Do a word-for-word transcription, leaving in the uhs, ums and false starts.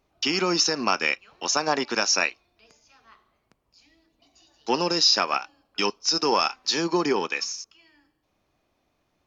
黄色い線までお下がりください。この列車はよっつドアじゅうごりょうです。